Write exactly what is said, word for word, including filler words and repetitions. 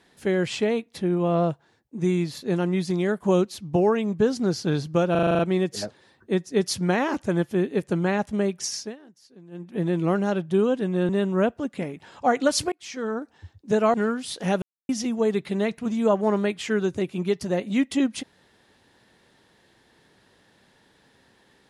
fair shake to uh, these, and I'm using air quotes, boring businesses. But uh, I mean, it's yep. it's it's math, and if it, if the math makes sense, and then, and then learn how to do it, and then, and then replicate. All right, let's make sure that our listeners have an easy way to connect with you. I want to make sure that they can get to that YouTube channel.